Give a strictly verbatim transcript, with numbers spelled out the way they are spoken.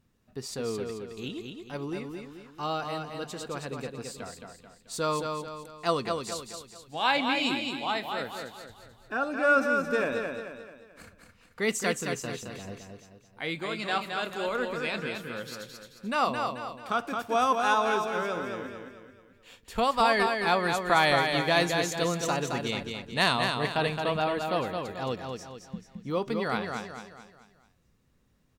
episode eight, I believe. I believe. Uh, uh, and, and let's just go ahead and get this started. So, so Elagos. Elagos. Why me? Why, Why first? Elagos is dead. Great start to the session, guys. Are you going in alphabetical order? Because Andrew's first. No. no. Cut to twelve hours earlier. twelve hours prior, you guys were still inside of the game. Now, we're cutting twelve hours forward. Elagos. You open your eyes.